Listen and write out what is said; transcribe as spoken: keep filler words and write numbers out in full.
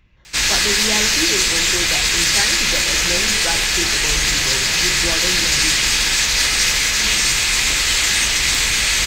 But the reality is also that in trying to get as many bright, capable people, you broaden your reach.